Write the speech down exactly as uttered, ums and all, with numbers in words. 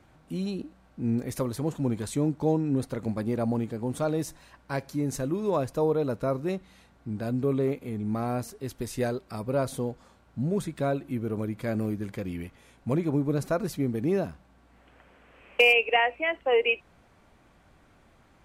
y establecemos comunicación con nuestra compañera Mónica González, a quien saludo a esta hora de la tarde, dándole el más especial abrazo musical iberoamericano y del Caribe. Mónica, muy buenas tardes y bienvenida. Eh, gracias, Pedrito.